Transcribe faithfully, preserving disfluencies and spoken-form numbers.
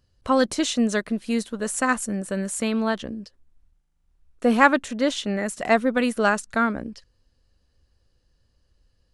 Politicians are confused with assassins in the same legend. They have a tradition as to everybody's last garment.